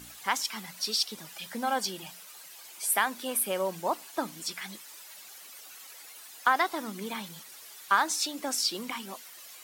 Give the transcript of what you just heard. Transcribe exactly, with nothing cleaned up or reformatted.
確かな知識とテクノロジーで資産形成をもっと身近に。あなたの未来に安心と信頼を。